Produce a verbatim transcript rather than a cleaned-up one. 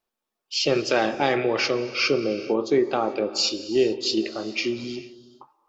现在爱默生是美国最大的企业集团之一。